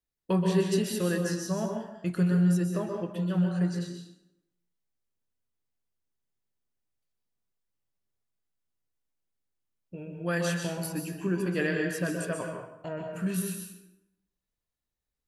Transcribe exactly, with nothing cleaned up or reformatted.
Objectif sur les dix ans, économiser temps pour obtenir mon crédit. Ouais, je pense. Et du coup, le fait qu'elle ait réussi à le faire en plus